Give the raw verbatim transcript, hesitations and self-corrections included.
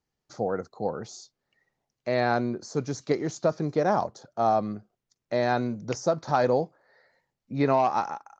for it, of course. And so just get your stuff and get out. Um, and the subtitle, you know, I,